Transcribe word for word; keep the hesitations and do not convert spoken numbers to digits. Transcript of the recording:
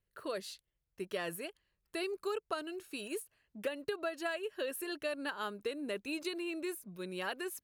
خۄش تکیاز تٔمۍ کوٚر پنن فیس گھنٹہٕ بجایہ حٲصل کرنہٕ آمتین نتیجن ہٕنٛدس بنیادس